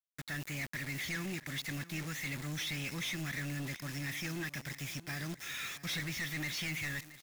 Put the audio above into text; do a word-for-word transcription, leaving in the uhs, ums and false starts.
importante a prevención e por este motivo celebrouse hoxe unha reunión de coordinación na que participaron os servizos de emerxencia